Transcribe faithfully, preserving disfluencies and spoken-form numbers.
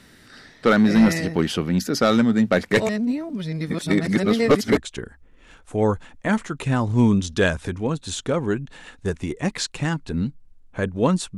Τώρα εμείς δεν είμαστε και πολύ σοβινιστές, αλλά λέμε ότι δεν υπάρχει κάτι. Fixture. For after Calhoun's death, it was discovered that the ex-captain had once